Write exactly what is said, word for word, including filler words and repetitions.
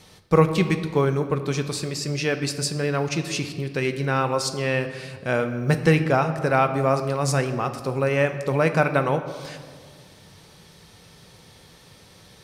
proti Bitcoinu, protože to si myslím, že byste se měli naučit všichni, to je jediná vlastně metrika, která by vás měla zajímat. Tohle je, tohle je Cardano.